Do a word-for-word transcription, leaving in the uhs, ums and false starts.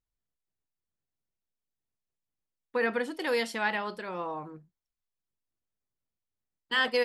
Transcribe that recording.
Bueno, pero yo te lo voy a llevar a otro. Nada que